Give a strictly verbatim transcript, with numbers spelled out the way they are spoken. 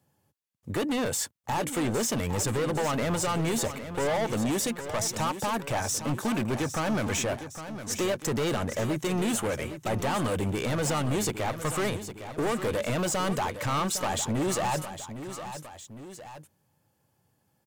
Good news! Ad-free listening is available on Amazon Music, or all the music plus top podcasts included with your Prime membership. Stay up to date on everything newsworthy by downloading the Amazon Music app for free, or go to amazon dot com slash news ad.